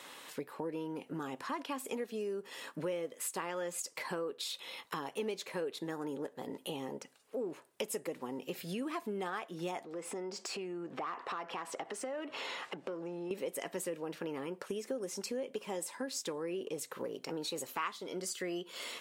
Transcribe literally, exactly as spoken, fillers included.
recording my podcast interview with stylist, coach, uh, image coach, Melanie Lippman. And ooh, it's a good one. If you have not yet listened to that podcast episode, I believe it's episode one twenty-nine, please go listen to it because her story is great. I mean, she has a fashion industry